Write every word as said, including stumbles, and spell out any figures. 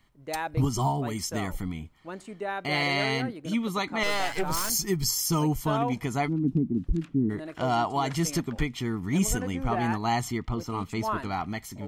dabbing was always like there so. for me. Once you dab that and area, he was like, man, it was it was so like funny so. because I remember taking a picture. Uh, well, I just sample. took a picture recently, probably in the last year, posted on Facebook one. about Mexican